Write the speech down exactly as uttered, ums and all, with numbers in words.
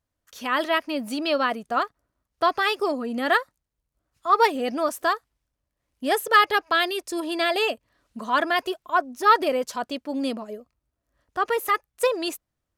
ख्याल राख्ने जिम्मेवारी त तपाईँको होइन र? अब हेर्नुहोस् त, यसबाट पानी चुहिनाले घरमाथि अझ धेरै क्षति पुग्ने भयो। तपाईँ साँच्चै मिस